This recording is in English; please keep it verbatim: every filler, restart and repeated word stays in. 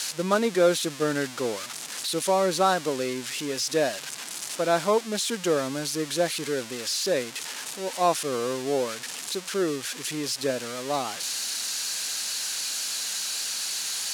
The money goes to Bernard Gore. So far as I believe, he is dead. But I hope Mister Durham, as the executor of the estate, will offer a reward to prove if he is dead or alive.